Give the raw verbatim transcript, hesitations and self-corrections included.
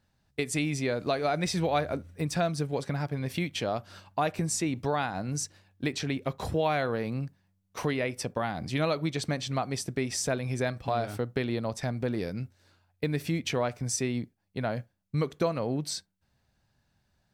it's easier. Like, and this is what I, in terms of what's going to happen in the future, I can see brands literally acquiring creator brands. You know, like we just mentioned about Mister Beast selling his empire yeah. for a billion or ten billion. In the future, I can see, you know, McDonald's